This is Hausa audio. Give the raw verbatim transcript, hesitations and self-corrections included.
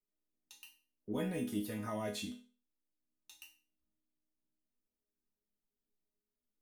Wannan keken hawa ce.